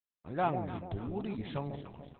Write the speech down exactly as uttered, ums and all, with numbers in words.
让你独立生活。